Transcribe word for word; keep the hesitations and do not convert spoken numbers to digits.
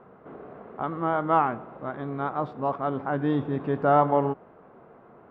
أما بعد، فإن أصدق الحديث كتاب الله